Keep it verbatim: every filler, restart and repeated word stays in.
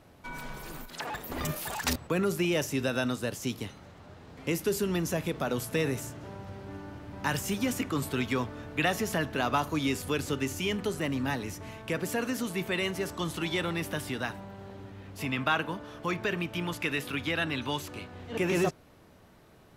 Buenos días, ciudadanos de Arcilla. Esto es un mensaje para ustedes. Arcilla se construyó gracias al trabajo y esfuerzo de cientos de animales que, a pesar de sus diferencias, construyeron esta ciudad. Sin embargo, hoy permitimos que destruyeran el bosque, que des